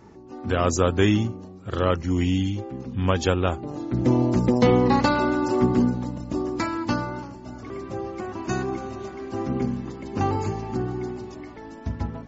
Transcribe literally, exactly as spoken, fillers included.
د آزادۍ رادیویي مجله.